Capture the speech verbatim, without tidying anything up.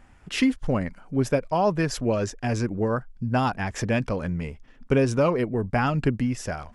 Chief point was that all this was, as it were, not accidental in me, but as though it were bound to be so.